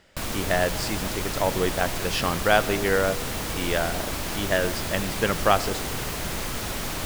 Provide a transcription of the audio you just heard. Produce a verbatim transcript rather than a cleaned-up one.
He had season tickets all the way back to the Shawn Bradley era. He uh, he has, and it's been a process